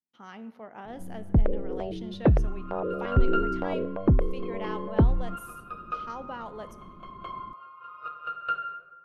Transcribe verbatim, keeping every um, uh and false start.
time for us as in a relationship. So we finally over time figured out, well, let's how about let's